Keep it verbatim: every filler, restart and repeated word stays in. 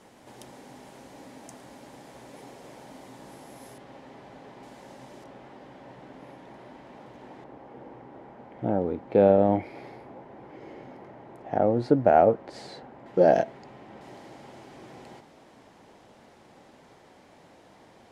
There we go. How's about that?